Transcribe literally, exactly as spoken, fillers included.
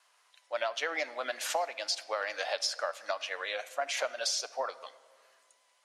When Algerian women fought against wearing the headscarf in Algeria, French feminists supported them.